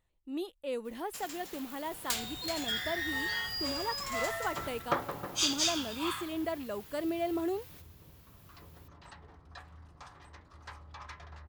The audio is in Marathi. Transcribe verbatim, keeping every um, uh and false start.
मी एवढं सगळं तुम्हाला सांगितल्यानंतरही तुम्हाला खरंच वाटतंय का तुम्हाला नवीन सिलिंडर लवकर मिळेल म्हणून?